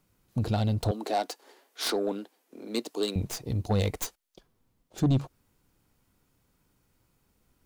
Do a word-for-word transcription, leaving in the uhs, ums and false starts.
einen kleinen Tomcat schon mitbringt im Projekt. Für die